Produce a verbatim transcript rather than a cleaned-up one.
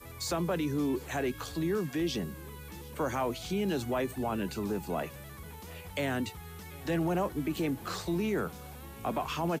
somebody who had a clear vision for how he and his wife wanted to live life, and then went out and became clear about how much